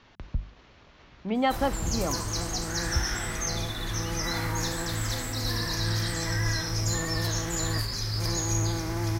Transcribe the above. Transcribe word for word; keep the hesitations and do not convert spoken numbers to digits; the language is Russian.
Меня совсем.